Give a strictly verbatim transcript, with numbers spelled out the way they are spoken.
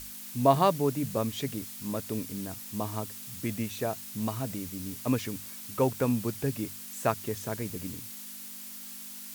ꯃꯍꯥꯕꯣꯙꯤꯚꯝꯁꯒꯤ ꯃꯇꯨꯡ ꯏꯟꯅ ꯃꯍꯥꯛ ꯕꯤꯗꯤꯁꯥ ꯃꯍꯥꯗꯦꯕꯤꯅꯤ ꯑꯃꯁꯨꯡ ꯒꯧꯇꯝ ꯕꯨꯙꯒꯤ ꯁꯥꯀ꯭ꯌ ꯁꯥꯒꯩꯗꯒꯤꯅꯤ꯫